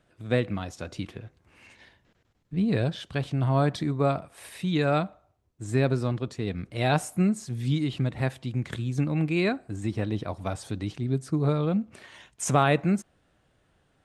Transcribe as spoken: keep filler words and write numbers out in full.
Weltmeistertitel. Wir sprechen heute über vier sehr besondere Themen. Erstens, wie ich mit heftigen Krisen umgehe. Sicherlich auch was für dich, liebe Zuhörerin. Zweitens,